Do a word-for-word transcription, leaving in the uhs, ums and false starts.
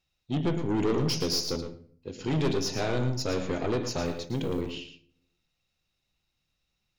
Liebe Brüder und Schwestern, der Friede des Herrn sei für alle Zeit mit euch.